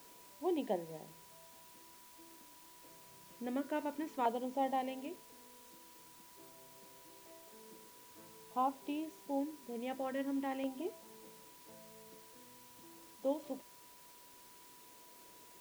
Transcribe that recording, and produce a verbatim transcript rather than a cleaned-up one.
वो निकल जाए। नमक आप अपने स्वाद अनुसार डालेंगे। हाफ टी स्पून धनिया पाउडर हम डालेंगे। दो